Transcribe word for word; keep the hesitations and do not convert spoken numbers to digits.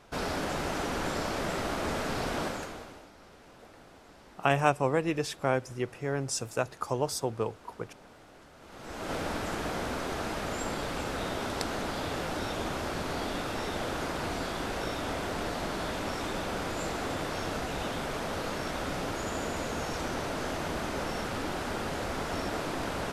I have already described the appearance of that colossal bulk which